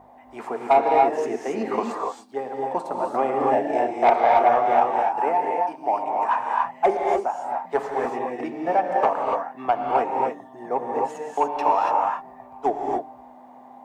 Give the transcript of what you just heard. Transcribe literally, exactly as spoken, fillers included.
y fue padre de siete hijos, Guillermo, José Manuel, Daniel, Carla, Claudia, Andrea y Mónica. Hay otra que fue del primer actor, Manuel López Ochoa. Tú.